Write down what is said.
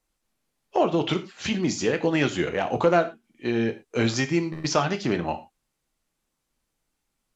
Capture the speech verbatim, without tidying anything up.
Orada oturup film izleyerek onu yazıyor. Ya o kadar e, özlediğim bir sahne ki benim o.